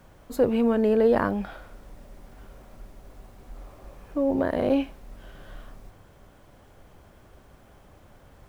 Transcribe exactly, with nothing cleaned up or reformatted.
สือพิมพ์วันนี้หรือยังรู้ไหม